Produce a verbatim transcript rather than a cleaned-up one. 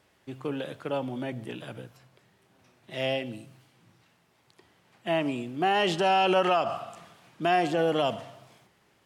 بكل إكرام ومجد الأبد. آمين آمين. مجد للرب، مجد للرب.